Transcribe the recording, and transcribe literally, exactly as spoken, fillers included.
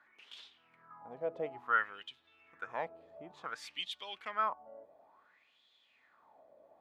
And they're gonna take you forever. What the heck? You just have a speech bubble come out?